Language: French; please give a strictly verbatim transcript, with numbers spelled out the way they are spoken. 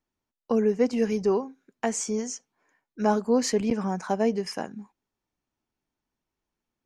Au lever du rideau, assise, Margot se livre à un travail de femme.